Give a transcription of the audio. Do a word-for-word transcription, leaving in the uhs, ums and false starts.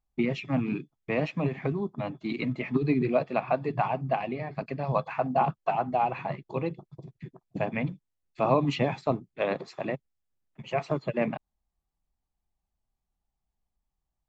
بيشمل بيشمل الحدود. ما انت انت حدودك دلوقتي لو حد تعدى عليها فكده هو تعدى تعدى على حقك اوريدي. فاهماني؟ فهو مش هيحصل آه، سلام. مش هيحصل سلام.